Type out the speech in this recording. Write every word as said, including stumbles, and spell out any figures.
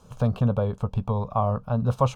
thinking about for people are, and the first